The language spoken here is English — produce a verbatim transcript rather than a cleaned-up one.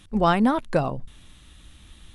Why not go?